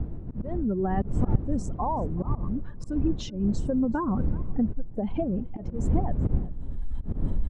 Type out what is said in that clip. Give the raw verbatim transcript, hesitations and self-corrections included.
Then the lad thought this all wrong, so he changed him about, and put the hay at his head.